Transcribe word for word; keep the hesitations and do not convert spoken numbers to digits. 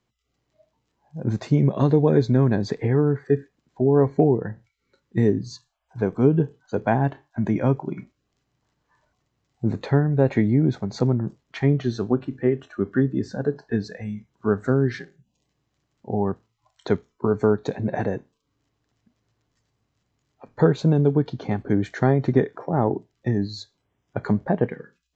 The team, otherwise known as Error four oh four, is the good, the bad, and the ugly. The term that you use when someone changes a wiki page to a previous edit is a reversion, or to revert to an edit. A person in the wiki camp who's trying to get clout is a competitor.